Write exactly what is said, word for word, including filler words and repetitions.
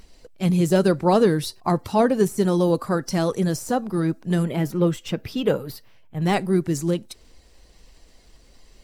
and his other brothers are part of the Sinaloa cartel in a subgroup known as Los Chapitos, and that group is linked